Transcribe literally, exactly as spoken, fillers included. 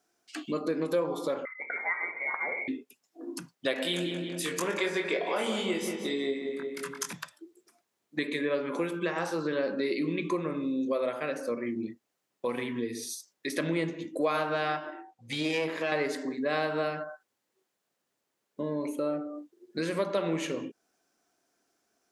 No te, no te va a gustar. De aquí, se supone que es de que, ay, este... De que de las mejores plazas, de, la, de un icono en Guadalajara, está horrible. Horrible. Es, está muy anticuada, vieja, descuidada. No, o sea, le hace falta mucho.